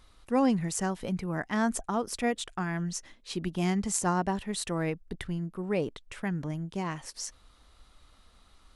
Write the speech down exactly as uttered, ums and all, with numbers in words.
Throwing herself into her aunt's outstretched arms, she began to sob out her story between great trembling gasps.